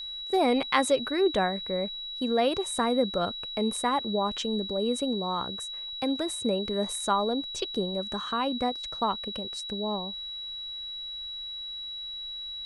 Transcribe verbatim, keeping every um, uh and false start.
Then, as it grew darker, he laid aside the book and sat watching the blazing logs and listening to the solemn ticking of the high Dutch clock against the wall.